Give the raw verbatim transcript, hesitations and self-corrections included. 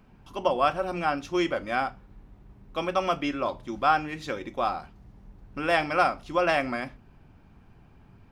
เขาก็บอกว่าถ้าทำงานช่วยแบบเนี้ยก็ไม่ต้องมาบินหรอกอยู่บ้านเฉยๆดีกว่ามันแรงไหมล่ะคิดว่าแรงไหม